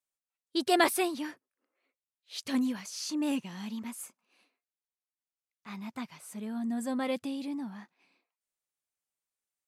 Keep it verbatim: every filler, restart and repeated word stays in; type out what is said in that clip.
いけませんよ。人には使命があります。あなたがそれを望まれているのは